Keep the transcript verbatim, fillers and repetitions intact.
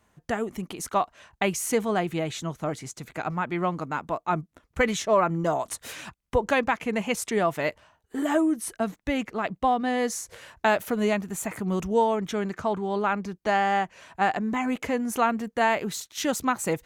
don't think it's got a Civil Aviation Authority certificate. I might be wrong on that, but I'm pretty sure I'm not. But going back in the history of it, loads of big, like, bombers uh, from the end of the Second World War and during the Cold War landed there. Uh, Americans landed there. It was just massive.